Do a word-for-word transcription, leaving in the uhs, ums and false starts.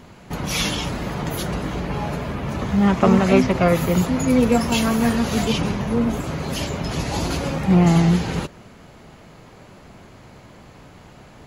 Napamlagay sa garden. Binigyan ko naman ng ibig-ibig. Ayan.